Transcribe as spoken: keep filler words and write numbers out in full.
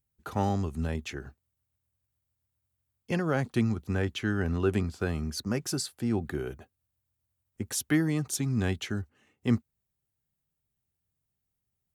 calm of nature. Interacting with nature and living things makes us feel good. Experiencing nature improves